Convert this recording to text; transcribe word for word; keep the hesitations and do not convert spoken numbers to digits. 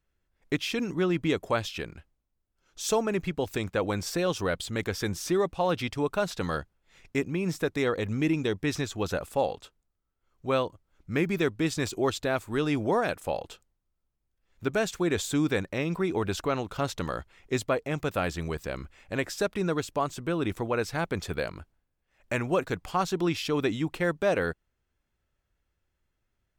It shouldn't really be a question. So many people think that when sales reps make a sincere apology to a customer, it means that they are admitting their business was at fault. Well, maybe their business or staff really were at fault. The best way to soothe an angry or disgruntled customer is by empathizing with them and accepting the responsibility for what has happened to them. And what could possibly show that you care better